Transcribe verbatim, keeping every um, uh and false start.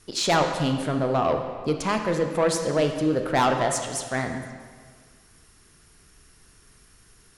A shout came from below. The attackers had forced their way through the crowd of Esther's friends.